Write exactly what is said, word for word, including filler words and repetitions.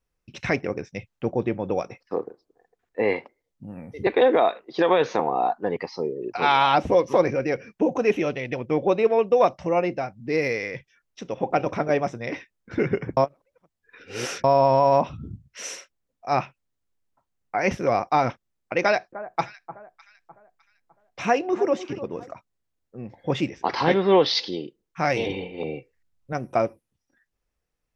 行きたいってわけですね。どこでもドアで。そうですね。えうん、え。逆になんか、平林さんは何かそういう。ああ、そう、そうですよね。僕ですよね。でも、どこでもドア取られたんで、ちょっと他の考えますね。ああ、あ、あれですわ。あ、あれから、あ、タイム風呂敷とかどうですか？うん、欲しいです。あ、タイム風呂敷。はい。えー、なんか、